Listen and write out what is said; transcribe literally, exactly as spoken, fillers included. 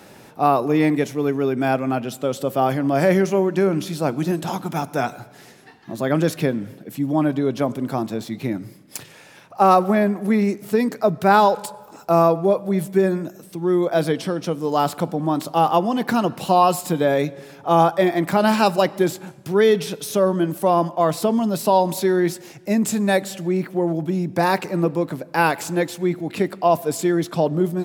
Uh, Leanne gets really, really mad when I just throw stuff out here. I'm like, hey, here's what we're doing. She's like, we didn't talk about that. I was like, I'm just kidding. If you want to do a jumping contest, you can. Uh, when we think about uh, what we've been through as a church over the last couple months, uh, I want to kind of pause today uh, and, and kind of have like this bridge sermon from our Summer in the Psalm series into next week, where we'll be back in the book of Acts. Next week, we'll kick off a series called Movement